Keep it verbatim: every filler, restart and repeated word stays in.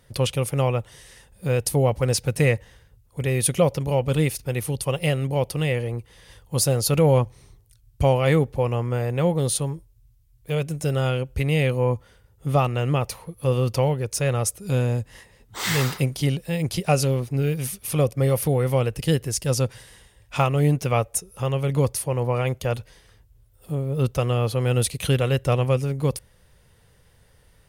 Torskade finalen eh, tvåa på en S P T. Och det är ju såklart en bra bedrift, men det är fortfarande en bra turnering. Och sen så då para ihop honom med någon som, jag vet inte när Pinheiro vann en match överhuvudtaget senast. Eh, en, en kill, en kill, alltså nu, förlåt, men jag får ju vara lite kritisk. Alltså, han har ju inte varit, han har väl gått från att vara rankad utan, som jag nu ska krydda lite, han har väl gått